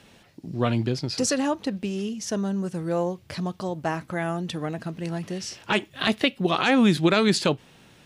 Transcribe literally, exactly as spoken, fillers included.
running businesses. Does it help to be someone with a real chemical background to run a company like this? I, I think, well, I always, what I always tell